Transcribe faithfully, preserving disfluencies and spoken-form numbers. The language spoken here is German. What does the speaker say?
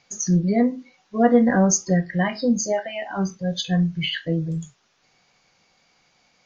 Faszien wurden aus der gleichen Serie aus Deutschland beschrieben.